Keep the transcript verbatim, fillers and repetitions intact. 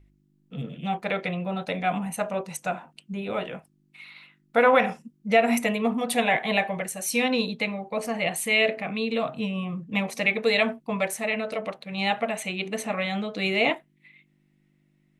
Mm, No creo que ninguno tengamos esa potestad, digo yo. Pero bueno, ya nos extendimos mucho en la, en la conversación y, y tengo cosas de hacer, Camilo, y me gustaría que pudiéramos conversar en otra oportunidad para seguir desarrollando tu idea.